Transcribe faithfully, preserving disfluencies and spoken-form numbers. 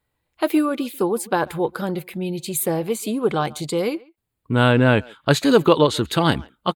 Have you already thought about what kind of community service you would like to do? No, no. I still have got lots of time. I'll